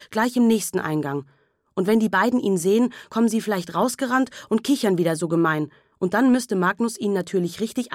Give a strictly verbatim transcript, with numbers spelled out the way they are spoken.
gleich im nächsten Eingang. Und wenn die beiden ihn sehen, kommen sie vielleicht rausgerannt und kichern wieder so gemein. Und dann müsste Magnus ihn natürlich richtig